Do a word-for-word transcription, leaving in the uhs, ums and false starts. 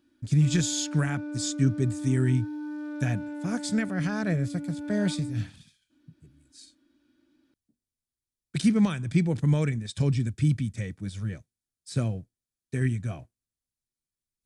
Can you just scrap the stupid theory that Fox never had it? It's a conspiracy. But keep in mind, the people promoting this told you the pee-pee tape was real. So there you go.